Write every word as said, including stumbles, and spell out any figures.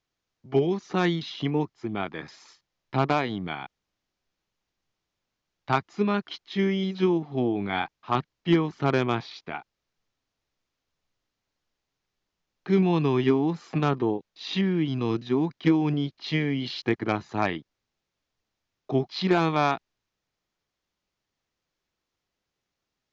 防災下妻です。ただいま。竜巻注意情報が発表されました。雲の様子など周囲の状況に注意してください。こちらは